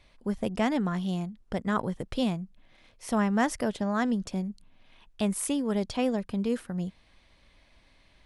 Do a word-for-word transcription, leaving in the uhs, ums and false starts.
with a gun in my hand, but not with a pen, so I must go to Lymington and see what a tailor can do for me.